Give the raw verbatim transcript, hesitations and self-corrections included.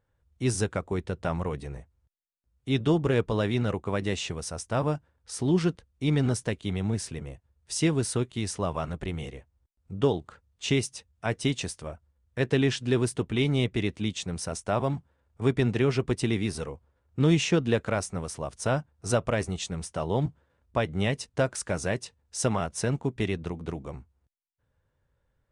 из-за какой-то там родины. И добрая половина руководящего состава служит именно с такими мыслями, все высокие слова на примере. Долг, честь, отечество – это лишь для выступления перед личным составом, выпендрежа по телевизору, но еще для красного словца за праздничным столом поднять, так сказать, самооценку перед друг другом.